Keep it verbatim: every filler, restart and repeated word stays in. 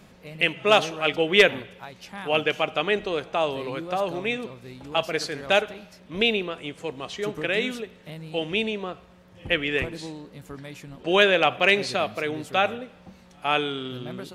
emplazo al gobierno o al Departamento de Estado de los Estados Unidos a presentar mínima información creíble o mínima evidencia. ¿Puede la prensa preguntarle al